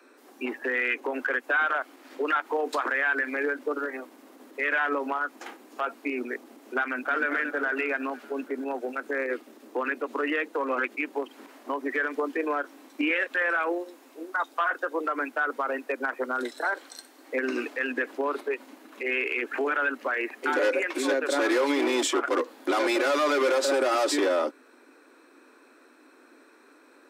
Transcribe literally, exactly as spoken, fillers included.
y se concretara una copa real en medio del torneo, era lo más factible. Lamentablemente la liga no continuó con ese bonito proyecto, los equipos no quisieron continuar, y esa era un, una parte fundamental para internacionalizar el, el deporte eh, fuera del país. Y sería un inicio, pero la mirada deberá ser hacia